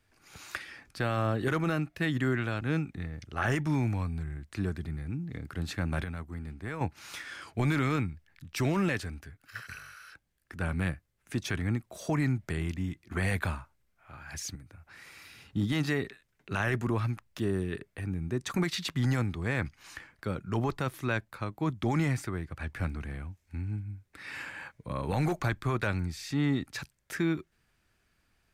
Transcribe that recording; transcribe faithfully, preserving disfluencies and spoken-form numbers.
자, 여러분한테 일요일 날은 예, 라이브 음원을 들려드리는 예, 그런 시간 마련하고 있는데요. 오늘은 존 레전드, 그 다음에 피처링은 코린 베일리 레가 했습니다. 이게 이제 라이브로 함께 했는데 천구백칠십이 년도에 그러니까 로버타 플렉하고 도니 해서웨이가 발표한 노래예요. 음. 어, 원곡 발표 당시 차트